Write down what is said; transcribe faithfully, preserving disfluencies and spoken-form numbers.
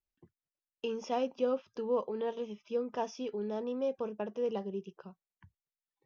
Inside Job tuvo una recepción casi unánime por parte de la crítica.